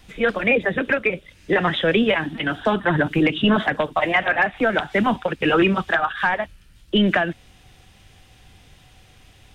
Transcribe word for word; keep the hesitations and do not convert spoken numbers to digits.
sido con ella. Yo creo que la mayoría de nosotros, los que elegimos acompañar a Horacio, lo hacemos porque lo vimos trabajar incansablemente